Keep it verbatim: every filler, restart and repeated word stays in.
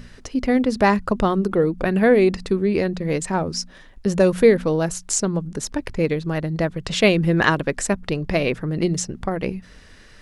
He turned his back upon the group and hurried to re-enter his house, as though fearful lest some of the spectators might endeavour to shame him out of accepting pay from an innocent party.